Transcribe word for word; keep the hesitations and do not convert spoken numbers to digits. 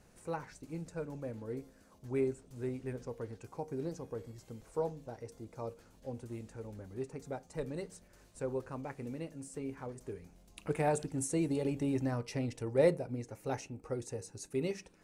flash the internal memory with the Linux operating system, to copy the Linux operating system from that S D card onto the internal memory. This takes about ten minutes, so we'll come back in a minute and see how it's doing. Okay, as we can see, the L E D is now changed to red. That means the flashing process has finished.